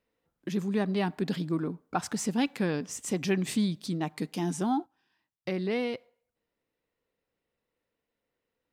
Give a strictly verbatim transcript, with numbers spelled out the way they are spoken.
J'ai voulu amener un peu de rigolo. Parce que c'est vrai que cette jeune fille qui n'a que quinze ans, elle est